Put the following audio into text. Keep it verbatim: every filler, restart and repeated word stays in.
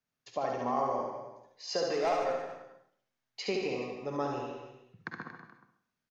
"By tomorrow," said the other, taking the money.